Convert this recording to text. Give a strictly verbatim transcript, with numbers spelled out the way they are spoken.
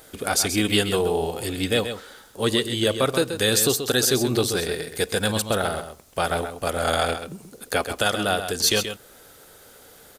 a seguir viendo el video. Oye, y aparte de estos tres segundos de, que tenemos para, para, para captar la atención,